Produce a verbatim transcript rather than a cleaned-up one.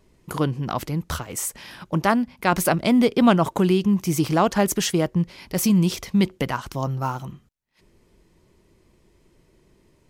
Gründen auf den Preis. Und dann gab es am Ende immer noch Kollegen, die sich lauthals beschwerten, dass sie nicht mitbedacht worden waren.